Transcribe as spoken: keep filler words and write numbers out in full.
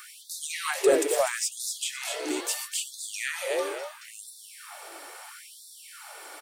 You identify as L G B T Q I A?